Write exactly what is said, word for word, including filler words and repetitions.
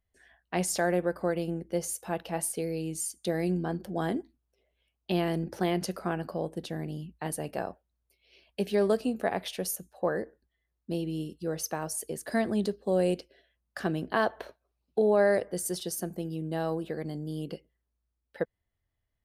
I started recording this podcast series during month one and plan to chronicle the journey as I go. If you're looking for extra support, maybe your spouse is currently deployed, coming up, or this is just something you know you're going to need